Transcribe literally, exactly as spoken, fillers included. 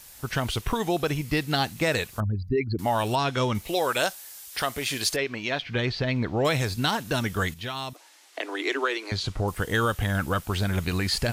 for Trump's approval, but he did not get it. From his digs at Mar-a-Lago in Florida, Trump issued a statement yesterday saying that Roy has not done a great job and reiterating his support for heir apparent Representative Elise Stefanik.